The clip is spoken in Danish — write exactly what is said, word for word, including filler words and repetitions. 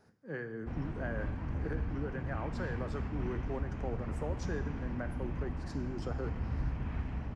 øh, ud, af, øh, ud af den her aftale, og så kunne korneksporterne fortsætte, men man fra ukrainsk side så havde